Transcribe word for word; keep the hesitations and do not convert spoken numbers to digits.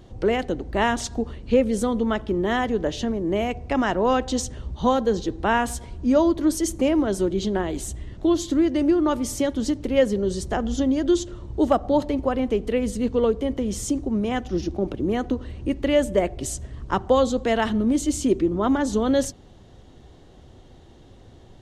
Completa do casco, revisão do maquinário, da chaminé, camarotes, rodas de paz e outros sistemas originais. Construído em mil novecentos e treze nos Estados Unidos, o vapor tem quarenta e três vírgula oitenta e cinco metros de comprimento e três decks. Após operar no Mississippi e no Amazonas,